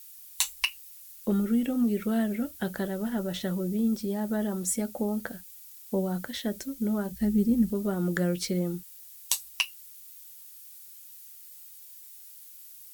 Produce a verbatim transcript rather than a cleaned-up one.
Omurwaire omwirwariro akaraba aha bashaho bingi yaaba aramusya konka, owaakashatu n'owaakabiri nibo baamugarukiremu.